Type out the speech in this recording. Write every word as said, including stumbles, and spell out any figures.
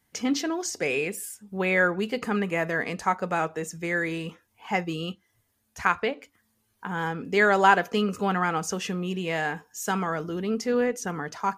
intentional space where we could come together and talk about this very heavy topic. Um, there are a lot of things going around on social media. Some are alluding to it. Some are talking